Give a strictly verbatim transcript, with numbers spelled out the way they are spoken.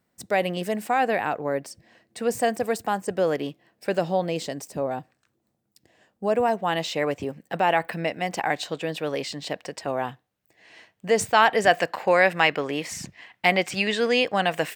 spreading even farther outwards to a sense of responsibility for the whole nation's Torah. What do I want to share with you about our commitment to our children's relationship to Torah? This thought is at the core of my beliefs, and it's usually one of the